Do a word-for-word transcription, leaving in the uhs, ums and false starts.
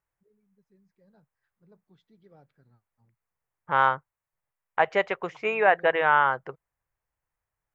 In the sense क्या है ना, मतलब कुश्ती की बात कर रहा हूँ। हाँ, अच्छा अच्छा, कुश्ती की अपने बात कर रहे हो, हाँ तो